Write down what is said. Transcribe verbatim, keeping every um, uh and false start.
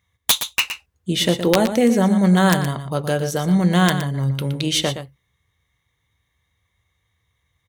ishatu watezamu munana wagaruzamu munana notunga ishatu.